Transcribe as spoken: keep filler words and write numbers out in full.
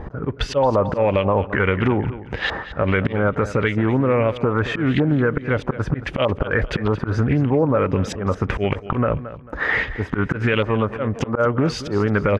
Uppsala, Dalarna och Örebro. Anledningen är att dessa regioner har haft över tjugo nya bekräftade smittfall per hundratusen invånare de senaste två veckorna. Beslutet gäller från den femtonde augusti och innebär att